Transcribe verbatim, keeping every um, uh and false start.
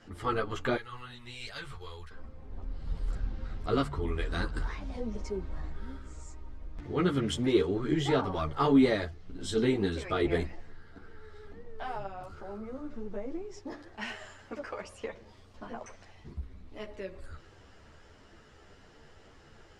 and find out what's going on in the overworld. I love calling it that. Hello, little ones. One of them's Neil. Who's the other one? Oh yeah, Zelina's baby. Uh, formula for the babies? Of course, here. I'll help. At the